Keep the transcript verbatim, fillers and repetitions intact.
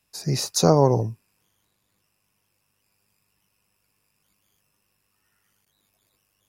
Itett aɣrum.